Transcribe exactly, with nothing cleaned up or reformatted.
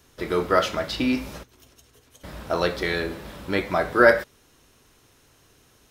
To go brush my teeth. I like to make my breakfast.